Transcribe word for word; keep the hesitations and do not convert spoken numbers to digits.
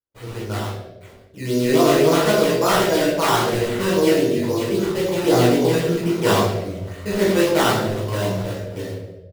L'eroe guardatore padre del padre, il trono unico, tutte copiali come tutti gli altri, e per quest'anno